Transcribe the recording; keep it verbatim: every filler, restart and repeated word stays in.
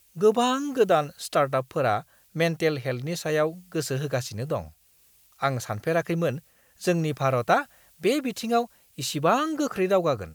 गोबां गोदान स्टार्टआपफोरा मेन्टेल हेल्थनि सायाव गोसो होगासिनो दं! आं सानफेराखैमोन जोंनि भारतआ बे बिथिङाव इसिबां गोख्रै दावगागोन!